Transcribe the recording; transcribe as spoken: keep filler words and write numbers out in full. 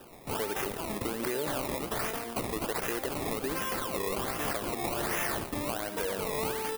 for the